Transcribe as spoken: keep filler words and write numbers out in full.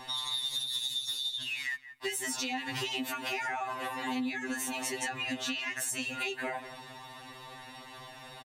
This is Janet McKean from Cairo, and you're listening to W G X C Acre.